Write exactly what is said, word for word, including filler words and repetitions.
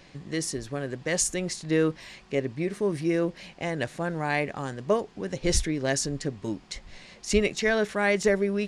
This is one of the best things to do. Get a beautiful view and a fun ride on the boat with a history lesson to boot. Scenic chairlift rides every week.